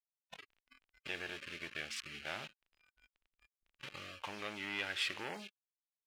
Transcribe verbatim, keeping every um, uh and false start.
예배를 드리게 되었습니다. 어, 건강 유의하시고